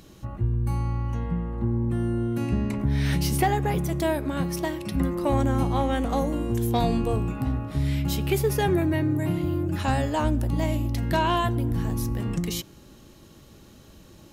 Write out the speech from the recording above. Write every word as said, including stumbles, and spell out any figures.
She celebrates the dirt marks left in the corner of an old phone book. She kisses them, remembering her long but late gardening husband. 'Cause she